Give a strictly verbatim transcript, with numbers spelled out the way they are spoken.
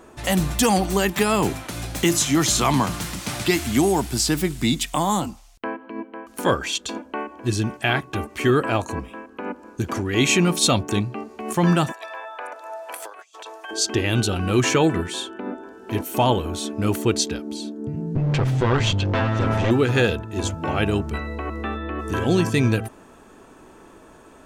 And don't let go. It's your summer. Get your Pacific Beach on. First is an act of pure alchemy, the creation of something from nothing. First stands on no shoulders. It follows no footsteps. To first, the view ahead is wide open. The only thing that